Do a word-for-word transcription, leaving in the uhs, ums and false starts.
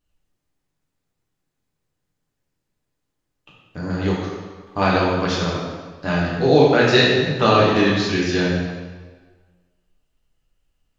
Ee, yok. Hala onu başaramadım. Yani o, o bence daha ileri bir süreç yani.